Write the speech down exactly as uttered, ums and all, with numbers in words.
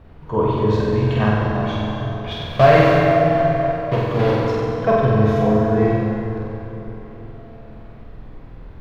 Got here is a recap of match number five. We've got a couple in the four relay.